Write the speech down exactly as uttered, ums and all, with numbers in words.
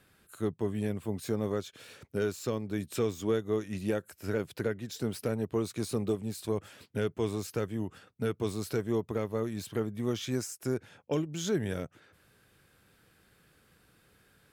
powinien funkcjonować sąd i co złego i jak w tragicznym stanie polskie sądownictwo pozostawił, pozostawiło Prawo i Sprawiedliwość, jest olbrzymia.